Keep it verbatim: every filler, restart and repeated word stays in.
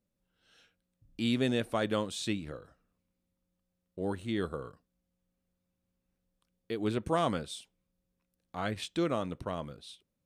even if I don't see her or hear her. It was a promise. I stood on the promise.